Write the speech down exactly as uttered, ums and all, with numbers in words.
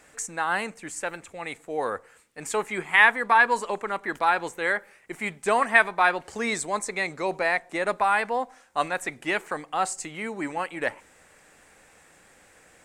nine through seven twenty-four. And so if you have your Bibles, open up your Bibles there. If you don't have a Bible, please, once again, go back, get a Bible. Um, that's a gift from us to you. We want you to